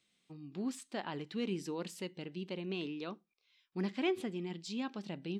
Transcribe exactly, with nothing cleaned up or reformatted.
Un boost alle tue risorse per vivere meglio? Una carenza di energia potrebbe